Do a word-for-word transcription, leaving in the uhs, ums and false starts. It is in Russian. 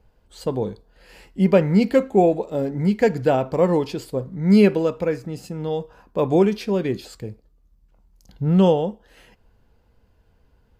с собой. Ибо никакого, никогда пророчество не было произнесено по воле человеческой. Но